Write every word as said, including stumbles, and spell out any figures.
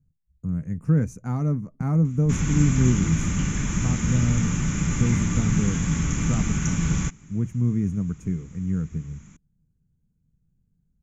All right, and Chris, out of out of those three movies, Top Gun, Days of Thunder, Tropic Thunder, which movie is number two in your opinion?